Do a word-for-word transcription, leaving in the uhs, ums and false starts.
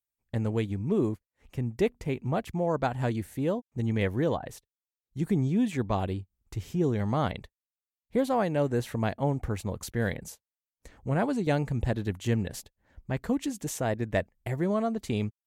And the way you move can dictate much more about how you feel than you may have realized. You can use your body to heal your mind. Here's how I know this from my own personal experience. When I was a young competitive gymnast, my coaches decided that everyone on the team